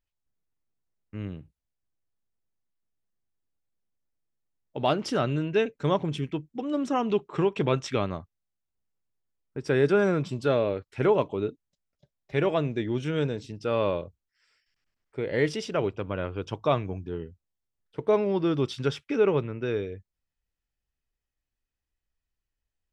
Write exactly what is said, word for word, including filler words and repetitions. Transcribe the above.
음. 어, 많진 않는데 그만큼 지금 또 뽑는 사람도 그렇게 많지가 않아. 진짜 예전에는 진짜 데려갔거든. 데려갔는데 요즘에는 진짜 그 엘씨씨라고 있단 말이야. 그 저가 항공들. 저가 항공들도 진짜 쉽게 데려갔는데